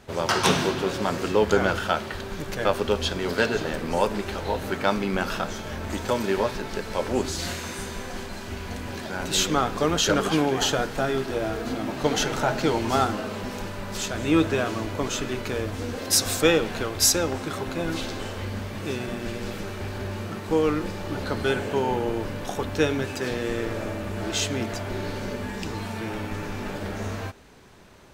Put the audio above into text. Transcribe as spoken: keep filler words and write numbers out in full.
בעבודות באותו זמן ולא במרחק. Okay. בעבודות שאני עובד עליהן מאוד מקרוב וגם ממרחק. פתאום לראות את זה פרוס. תשמע, כל מה שאנחנו, שאתה יודע, מהמקום שלך כאומן, שאני יודע, מהמקום שלי כצופה או כעוצר או כחוקר, אה, הכל מקבל פה חותמת אה, רשמית.